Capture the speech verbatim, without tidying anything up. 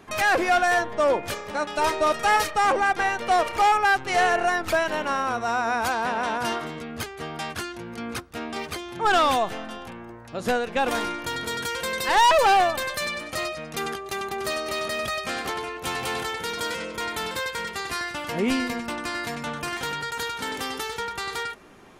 ¡Qué violento! Cantando tantos lamentos con la tierra envenenada. Bueno, José del Carmen. ¡Evo! Ahí.